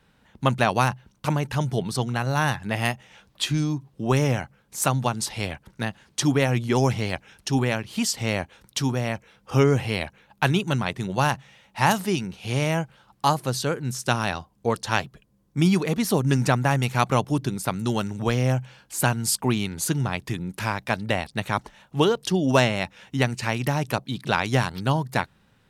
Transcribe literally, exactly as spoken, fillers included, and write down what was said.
มันแปลว่าทำไมทำผมทรงนั้นล่ะนะฮะ to wear someone's hair นะ to wear your hair to wear his hair to wear her hair อันนี้มันหมายถึงว่า having hair of a certain style or type มีอยู่เอพิโซดหนึ่งจำได้ไหมครับเราพูดถึงสำนวน wear sunscreen ซึ่งหมายถึงทากันแดดนะครับ verb to wear ยังใช้ได้กับอีกหลายอย่างนอกจาก